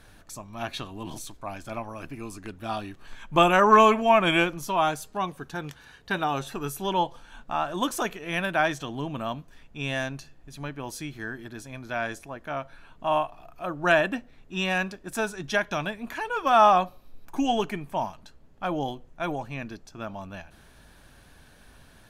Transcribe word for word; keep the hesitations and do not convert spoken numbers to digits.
Because I'm actually a little surprised. I don't really think it was a good value. But I really wanted it, and so I sprung for ten dollars for this little... Uh, it looks like anodized aluminum, and as you might be able to see here, it is anodized like a, a, a red, and it says eject on it, and kind of a cool looking font. I will, I will hand it to them on that.